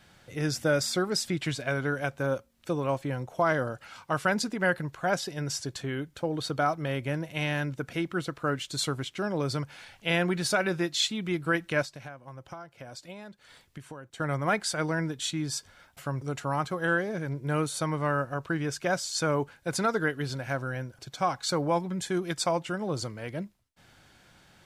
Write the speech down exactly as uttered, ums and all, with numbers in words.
is the service features editor at the Philadelphia Inquirer. Our friends at the American Press Institute told us about Megan and the paper's approach to service journalism, and we decided that she'd be a great guest to have on the podcast. And before I turn on the mics, I learned that she's from the Toronto area and knows some of our, our previous guests, so that's another great reason to have her in to talk. So welcome to It's All Journalism, Megan.